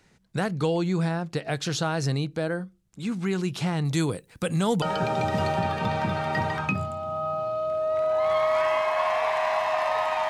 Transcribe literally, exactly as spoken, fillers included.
That goal you have to exercise and eat better, you really can do it, but nobody...